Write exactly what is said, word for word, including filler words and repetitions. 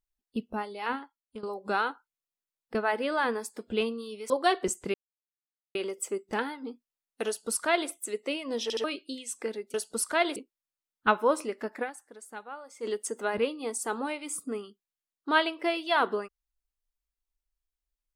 и поля, и луга, говорила о наступлении весны. Луга пестрели цветами, распускались цветы на живой изгороди, распускались, а возле как раз красовалось олицетворение самой весны, маленькая яблонька.